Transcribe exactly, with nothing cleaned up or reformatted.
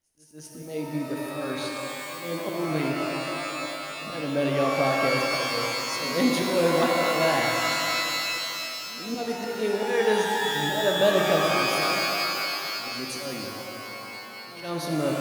This may be the first and only Meta Meta Y'all podcast ever. So enjoy while it lasts. You might be thinking, where does Meta Meta come from? Let me tell you. It comes from the